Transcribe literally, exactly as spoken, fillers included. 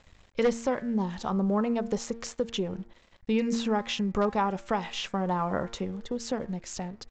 It is certain that, on the morning of the sixth of June, the insurrection broke out afresh for an hour or two, to a certain extent.